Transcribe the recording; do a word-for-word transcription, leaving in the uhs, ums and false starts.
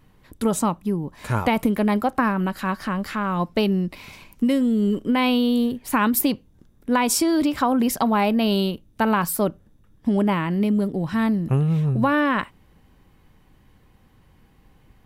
ตรวจสอบอยู่แต่ถึงกระนั้นก็ตามนะคะค้างคาวเป็นหนึ่งในสามสิบรายชื่อที่เขาลิสต์เอาไว้ในตลาดสดหูหนานในเมืองอู่ฮั่นว่า